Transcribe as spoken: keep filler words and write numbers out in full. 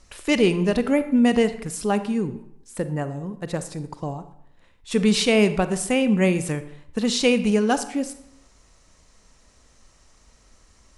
Fitting that a great medicus like you, said Nello, adjusting the cloth, should be shaved by the same razor that has shaved the illustrious